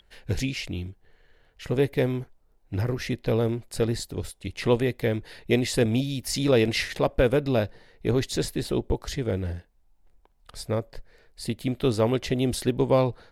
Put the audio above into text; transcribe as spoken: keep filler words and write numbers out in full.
hříšným, člověkem narušitelem celistvosti, člověkem, jenž se míjí cíle, jenž šlape vedle, jehož cesty jsou pokřivené. Snad si tímto zamlčením sliboval